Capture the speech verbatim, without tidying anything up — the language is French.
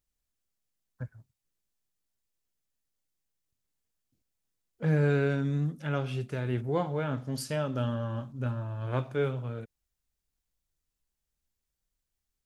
D'accord. Euh, alors j'étais allé voir ouais, un concert d'un d'un rappeur euh,